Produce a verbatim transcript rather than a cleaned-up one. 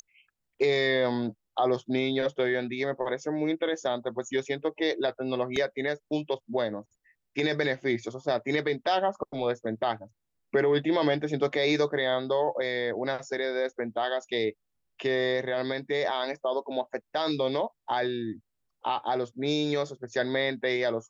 eh, a los niños de hoy en día. Me parece muy interesante, pues yo siento que la tecnología tiene puntos buenos, tiene beneficios, o sea, tiene ventajas como desventajas, pero últimamente siento que ha ido creando eh, una serie de desventajas que, que realmente han estado como afectando, ¿no? Al, a, a los niños especialmente y a los